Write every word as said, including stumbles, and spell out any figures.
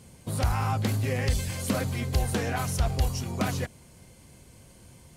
Závidieť, slepý pozerá sa, počúvaš.